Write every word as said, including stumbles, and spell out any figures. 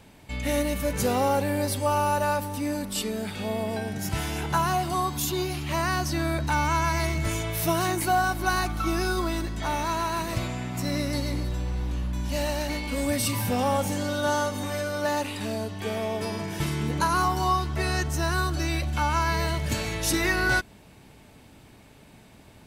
And if a daughter is what our future holds, I hope she has your eyes, finds love like you and I did, yeah. But when she falls in love, we'll let her go, and I'll walk her down the aisle. She'll